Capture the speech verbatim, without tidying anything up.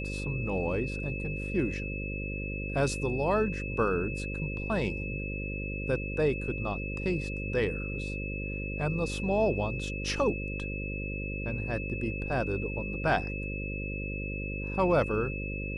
some noise and confusion as the large birds complained that they could not taste theirs, and the small ones choked and had to be patted on the back. However,